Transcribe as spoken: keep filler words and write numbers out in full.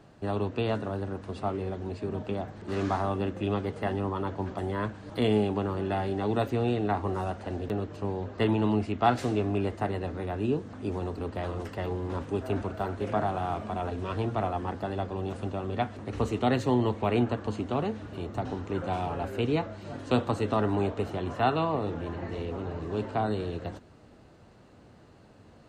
La Europea, a través del responsable de la Comisión Europea y del embajador del clima, que este año nos van a acompañar eh, bueno, en la inauguración y en las jornadas técnicas. Nuestro término municipal son diez mil hectáreas de regadío y bueno, creo que es, que es una apuesta importante para la, para la imagen, para la marca de la colonia Fuentealmera. Expositores son unos cuarenta expositores, está completa la feria. Son expositores muy especializados, vienen de, bueno, de Huesca, de Castilla.